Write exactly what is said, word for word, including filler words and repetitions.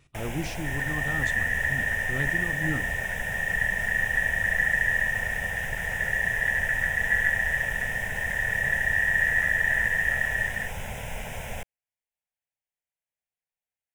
I wish you would not ask my opinion, for I do not know.